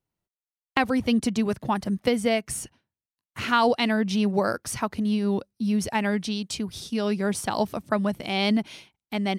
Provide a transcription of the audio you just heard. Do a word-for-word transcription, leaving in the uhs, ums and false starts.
everything to do with quantum physics, how energy works, how can you use energy to heal yourself from within, and then